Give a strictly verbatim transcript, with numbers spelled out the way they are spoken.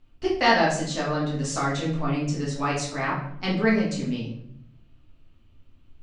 "Pick that up," said Shovelin to the sergeant, pointing to this white scrap, "and bring it to me."